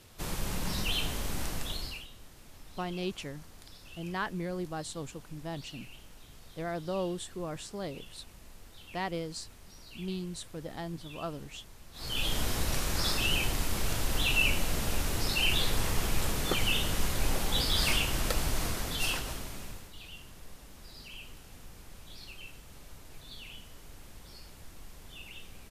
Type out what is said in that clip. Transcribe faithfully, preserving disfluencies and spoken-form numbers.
By nature, and not merely by social convention, there are those who are slaves, that is, means for the ends of others.